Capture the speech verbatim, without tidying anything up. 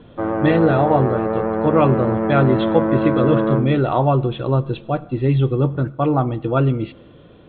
Meeleavaldajad on korraldanud pealinn Skopjes igal õhtul meeleavaldusi alates patiseisuga lõppenud parlamendivalimist.